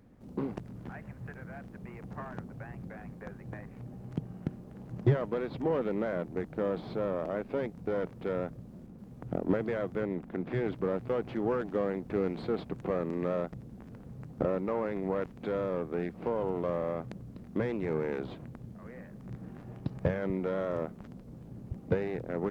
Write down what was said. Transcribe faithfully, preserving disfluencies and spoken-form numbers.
I consider that to be a part of the Bang Bang designation. Yeah, but it's more than that, because uh, I think that uh, uh, maybe I've been confused, but I thought you were going to insist upon uh, uh, knowing what uh, the full uh, menu is. Oh, yes. And uh, they, uh,